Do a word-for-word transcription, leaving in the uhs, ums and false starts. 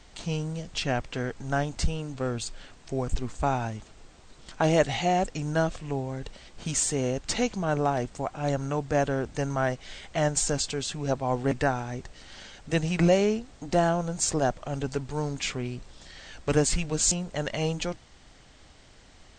King chapter nineteen, verse four through five. I had had enough, Lord, he said. Take my life, for I am no better than my ancestors who have already died. Then he lay down and slept under the broom tree. But as he was seen, an angel